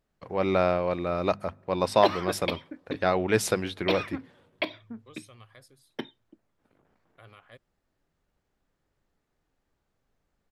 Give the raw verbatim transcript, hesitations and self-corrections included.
ولا ولا لأ، ولا صعب مثلا يعني، ولسه مش دلوقتي؟ بص انا حاسس انا حاسس